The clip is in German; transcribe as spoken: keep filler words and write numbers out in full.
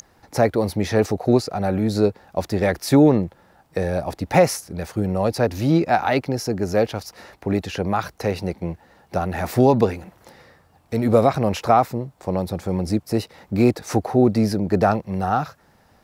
zeigte uns Michel Foucaults Analyse auf die Reaktionen äh, auf die Pest in der frühen Neuzeit, wie Ereignisse gesellschaftspolitische Machttechniken dann hervorbringen. In Überwachen und Strafen von neunzehnhundertfünfundsiebzig geht Foucault diesem Gedanken nach,